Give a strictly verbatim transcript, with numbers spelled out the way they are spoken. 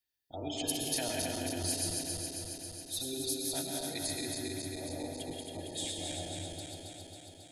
I was just a town so it was fantastic.